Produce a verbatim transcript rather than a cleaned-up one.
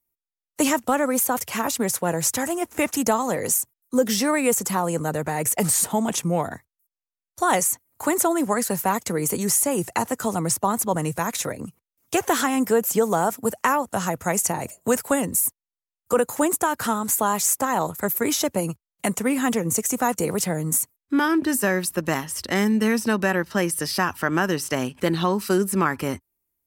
They have buttery soft cashmere sweaters starting at fifty dollars, luxurious Italian leather bags, and so much more. Plus, Quince only works with factories that use safe, ethical, and responsible manufacturing. Get the high-end goods you'll love without the high price tag with Quince. Go to quince.com slash style for free shipping and three sixty-five day returns. Mom deserves the best, and there's no better place to shop for Mother's Day than Whole Foods Market.